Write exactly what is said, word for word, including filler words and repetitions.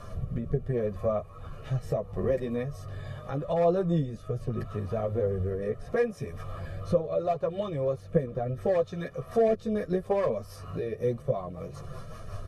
be prepared for HACCP readiness, and all of these facilities are very, very expensive. So a lot of money was spent, and fortunate, fortunately for us, the egg farmers,